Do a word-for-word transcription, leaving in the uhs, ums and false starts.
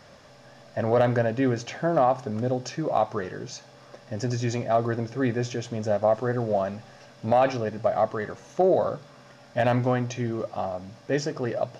And what I'm going to do is turn off the middle two operators. And since it's using algorithm three, this just means I have operator one modulated by operator four, and I'm going to um, basically apply